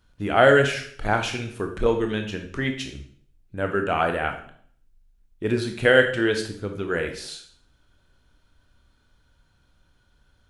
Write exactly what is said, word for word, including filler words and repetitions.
The Irish passion for pilgrimage and preaching never died out. It is a characteristic of the race.